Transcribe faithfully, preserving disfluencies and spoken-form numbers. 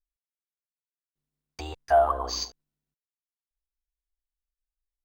Details.